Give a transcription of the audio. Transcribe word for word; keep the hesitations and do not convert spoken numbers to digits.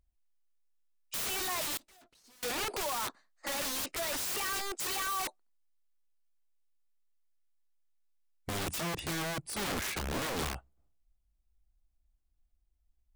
吃了一个苹果和一个香蕉。你今天做什么了？